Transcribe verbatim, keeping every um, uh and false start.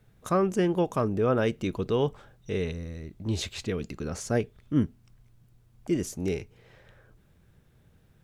完全互換ではないっていうことを、えー、認識しておいてください。うん。でですね、